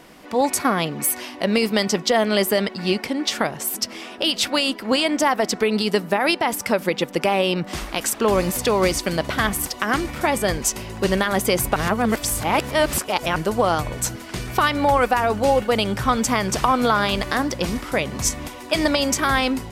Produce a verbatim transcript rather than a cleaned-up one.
Times, a movement of journalism you can trust. Each week, we endeavour to bring you the very best coverage of the game, exploring stories from the past and present, with analysis by our and the world. Find more of our award-winning content online and in print. In the meantime,